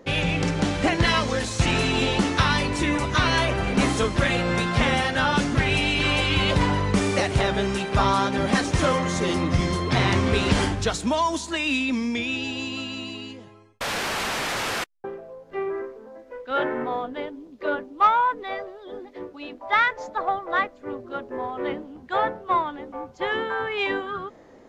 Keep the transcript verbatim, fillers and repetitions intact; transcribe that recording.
And now we're seeing eye to eye. It's so great we can agree that Heavenly Father has chosen you and me, just mostly me. Good morning, good morning. We've danced the whole night through. Good morning, good morning to you.